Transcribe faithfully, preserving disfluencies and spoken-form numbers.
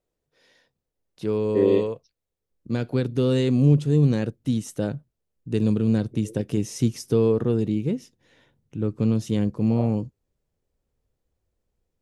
Eh, Yo me acuerdo de mucho de un artista, del nombre de un artista que es Sixto Rodríguez. Lo conocían como